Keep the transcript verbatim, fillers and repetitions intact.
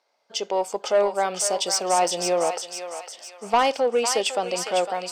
eligible for programs such as Horizon Europe. Vital research funding programs